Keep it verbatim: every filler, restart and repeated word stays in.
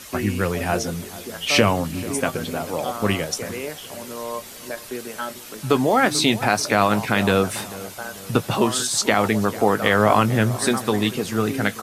He really hasn't shown he can step into that role. What do you guys think? The more I've seen Pascal in kind of the post-scouting report era on him, since the league has really kind of